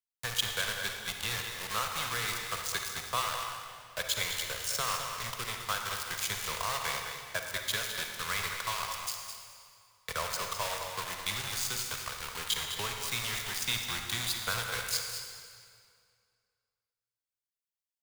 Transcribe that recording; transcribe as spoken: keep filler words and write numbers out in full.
Pension benefit begin will not be raised from sixty-five, a change that some, including Prime Minister Shinzo Abe, have suggested to rein in costs. It also called for reviewing the system under which employed seniors receive reduced benefits.